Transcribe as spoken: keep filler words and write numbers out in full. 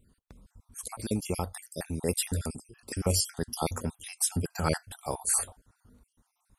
Scotland Yard ist ein Mädchenhandel, der Western Metallkomplex betreibt, auf.